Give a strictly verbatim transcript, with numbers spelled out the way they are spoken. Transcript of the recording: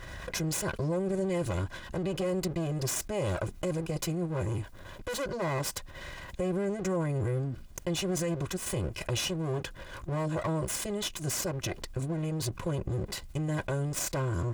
Bertram sat longer than ever, and began to be in despair of ever getting away. But at last they were in the drawing-room, and she was able to think as she would, while her aunt finished the subject of William's appointment in their own style.